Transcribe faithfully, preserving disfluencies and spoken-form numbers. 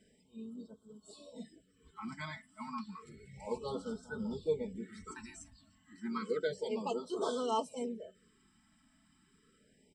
అందుకనే ఏమనుకుంటున్నాను అవకాశం ఇస్తే మీకే నేను చూపిస్తాను. ఇది నా ఓటేస్తాను.